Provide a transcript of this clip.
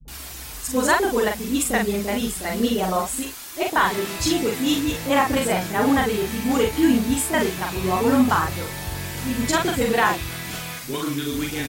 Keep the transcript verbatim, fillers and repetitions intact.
Sposato con l'attivista ambientalista Emilia Bossi, è padre di cinque figli e rappresenta una delle figure più in vista del capoluogo lombardo. Il diciotto febbraio.